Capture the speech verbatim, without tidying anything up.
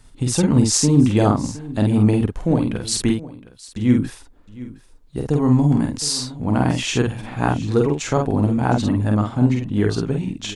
He certainly seemed young, and he made a point of speaking of youth. Yet there were moments when I should have had little trouble in imagining him a hundred years of age.